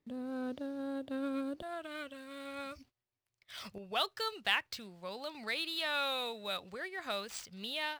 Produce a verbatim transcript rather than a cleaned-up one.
Da, da, da, da, da, da. Welcome back to Roll'em Radio. We're your hosts, Mia,